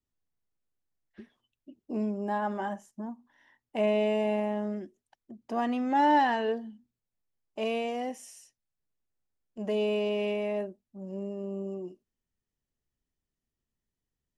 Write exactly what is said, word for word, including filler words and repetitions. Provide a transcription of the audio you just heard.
Mm, Nada más, ¿no? Em, ¿tu animal es de, mm,